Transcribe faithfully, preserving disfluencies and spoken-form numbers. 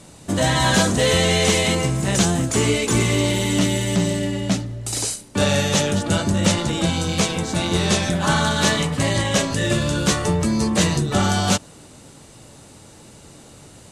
Down there, and I dig it. There's nothing easier I can do in love.